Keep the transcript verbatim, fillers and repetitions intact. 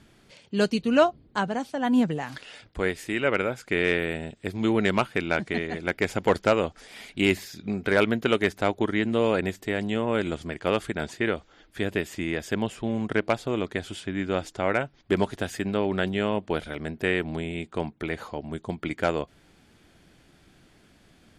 Lo tituló Abraza la niebla. Pues sí, la verdad es que es muy buena imagen la que la que has aportado y es realmente lo que está ocurriendo en este año en los mercados financieros. Fíjate, si hacemos un repaso de lo que ha sucedido hasta ahora, vemos que está siendo un año pues realmente muy complejo, muy complicado.